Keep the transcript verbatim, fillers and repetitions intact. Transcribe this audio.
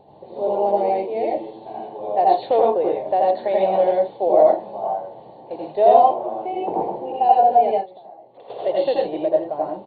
This little one right here, that's trochlear, that's cranial nerve four. I don't think we have it on the other side. It should be, but it's gone.